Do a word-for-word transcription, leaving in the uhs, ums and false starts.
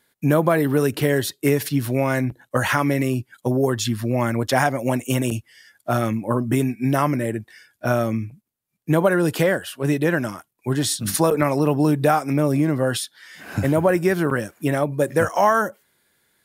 nobody really cares if you've won or how many awards you've won, which I haven't won any um, or been nominated. Um, nobody really cares whether you did or not. We're just mm-hmm. floating on a little blue dot in the middle of the universe, and nobody gives a rip, you know. But there are